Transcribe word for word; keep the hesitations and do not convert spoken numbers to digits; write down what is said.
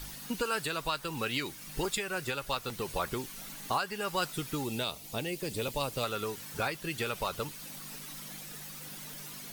కుంతల జలపాతం మరియు పోచేరా జలపాతంతో పాటు ఆదిలాబాద్ చుట్టూ ఉన్న అనేక జలపాతాలలో గాయత్రి జలపాతం